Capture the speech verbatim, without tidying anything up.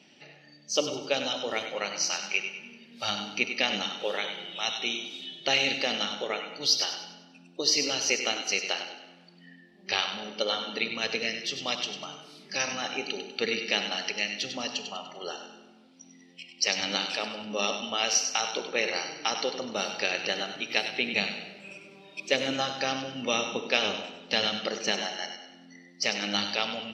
Sembuhkanlah orang-orang sakit, bangkitkanlah orang mati, tahirkanlah orang kusta, usirlah setan-setan. Kamu telah menerima dengan cuma-cuma, karena itu berikanlah dengan cuma-cuma pula. Janganlah kamu membawa emas atau perak atau tembaga dalam ikat pinggang. Janganlah kamu membawa bekal dalam perjalanan. Janganlah kamu